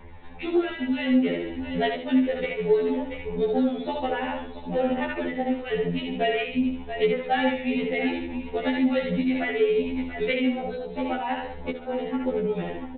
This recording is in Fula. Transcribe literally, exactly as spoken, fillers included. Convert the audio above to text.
cuɓuɗo mumen ngani fonde ɓe goto mo ɗum sohla kono hakkude tan waɗi ɗiɗi ɓaleji eɗen mbawi wiide kadi ko tan waɗi ɗiɗi ɓaleji mbeyimo ɗum sohla ene woni hakkude mumen